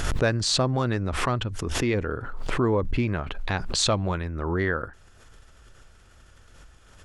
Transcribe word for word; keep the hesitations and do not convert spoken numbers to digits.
Then someone in the front of the theater threw a peanut at someone in the rear.